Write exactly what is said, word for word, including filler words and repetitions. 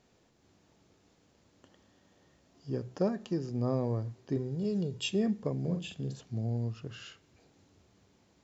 я так и знала ты мне ничем помочь не сможешь